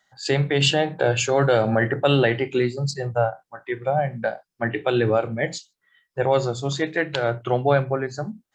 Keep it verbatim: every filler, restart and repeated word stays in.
Same patient uh, showed uh, multiple lytic lesions in the vertebra and uh, multiple liver mets. There was associated uh, thromboembolism